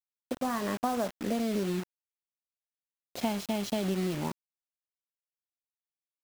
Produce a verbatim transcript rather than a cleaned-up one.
ว่านะก็แบบเล่นริมใช่ใช่ใช่ดินเหนียว